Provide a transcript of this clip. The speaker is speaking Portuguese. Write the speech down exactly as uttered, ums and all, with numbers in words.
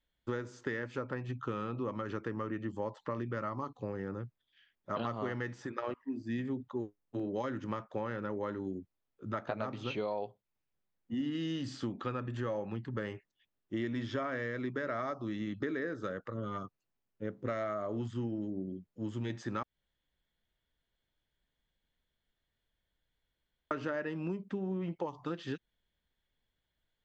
O S T F já está indicando, a ma- já tem maioria de votos para liberar a maconha, né? A maconha Aham. medicinal, inclusive, o, o óleo de maconha, né? O óleo da cannabis, né? Canabidiol. Isso, o canabidiol, muito bem. Ele já é liberado e beleza, é para é para uso, uso medicinal. Já era muito importante